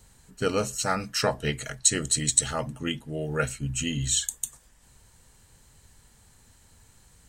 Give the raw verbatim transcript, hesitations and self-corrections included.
Philanthropic activities to help Greek war refugees.